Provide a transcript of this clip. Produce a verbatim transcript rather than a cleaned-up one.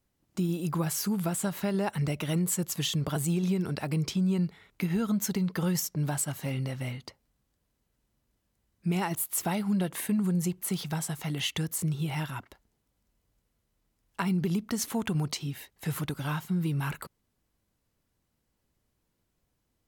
Die Iguazú-Wasserfälle an der Grenze zwischen Brasilien und Argentinien gehören zu den größten Wasserfällen der Welt. Mehr als zweihundertfünfundsiebzig Wasserfälle stürzen hier herab. Ein beliebtes Fotomotiv für Fotografen wie Marco.